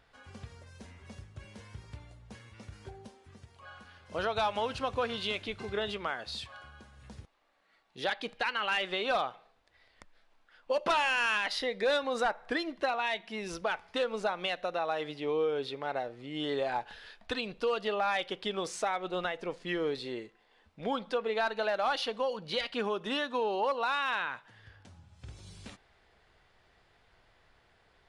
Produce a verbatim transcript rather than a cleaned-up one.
Vamos jogar uma última corridinha aqui com o grande Márcio. Já que tá na live aí, ó. Opa! Chegamos a trinta likes. Batemos a meta da live de hoje. Maravilha. Trintou de like aqui no sábado Nitro Field. Muito obrigado, galera. Ó, chegou o Jack Rodrigo. Olá!